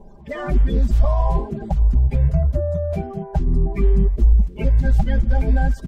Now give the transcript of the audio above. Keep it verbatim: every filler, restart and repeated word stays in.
Gap is cold. If you spit them, let's